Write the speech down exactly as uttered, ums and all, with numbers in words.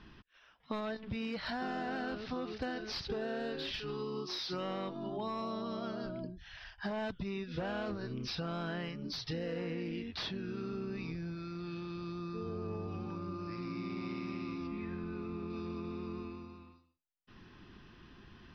On behalf of that special someone, happy Valentine's Day to you.